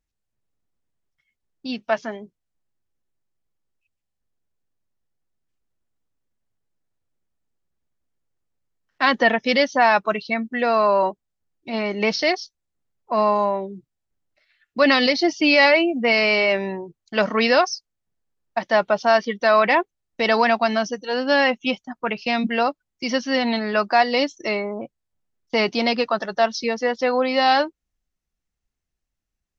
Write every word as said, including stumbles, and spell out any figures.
Y pasan, ah, ¿te refieres a, por ejemplo, eh, leyes? O, bueno, leyes sí hay de mm, los ruidos hasta pasada cierta hora, pero bueno, cuando se trata de fiestas, por ejemplo, si se hacen en locales, eh, se tiene que contratar sí o sí de seguridad.